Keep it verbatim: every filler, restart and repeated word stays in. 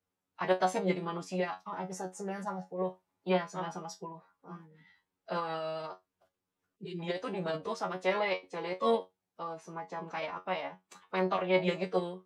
adaptasi menjadi manusia. Oh, episode sembilan sama sepuluh. Iya, sembilan sama sepuluh. Hmm. Uh, dia itu dibantu sama Cele. Cele itu uh, semacam kayak apa ya? Mentornya dia gitu.